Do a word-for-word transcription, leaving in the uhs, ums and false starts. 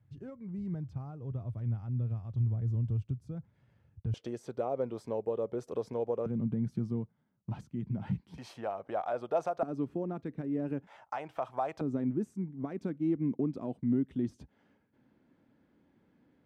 ich irgendwie mental oder auf eine andere Art und Weise unterstütze. Da stehst du da, wenn du Snowboarder bist oder Snowboarderin und denkst dir so, was geht denn eigentlich hier ab? Ja, also das hatte also vor nach der Karriere, einfach weiter sein Wissen weitergeben und auch möglichst